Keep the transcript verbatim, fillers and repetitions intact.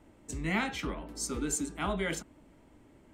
natural. So this is aloe vera